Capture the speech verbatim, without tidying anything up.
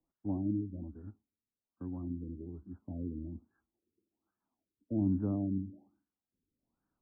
wine or vinegar, or wine vinegar with your cider. And um,